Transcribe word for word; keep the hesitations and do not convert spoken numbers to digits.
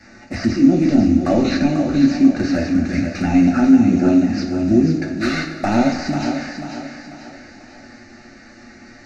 Es ist immer wieder ein Ausgangsprincip, das heißt, man fängt klein an, wir wollen es bunt, Spaß machen.